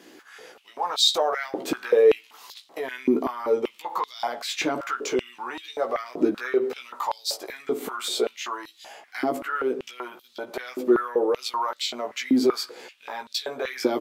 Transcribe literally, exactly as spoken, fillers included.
We want to start out today in uh, the book of Acts, chapter two, reading about the day of Pentecost in the first century, after the, the death, burial, resurrection of Jesus, and ten days after